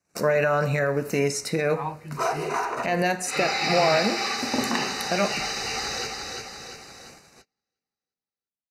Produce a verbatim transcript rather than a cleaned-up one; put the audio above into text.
right on here with these two. And that's step one. I don't...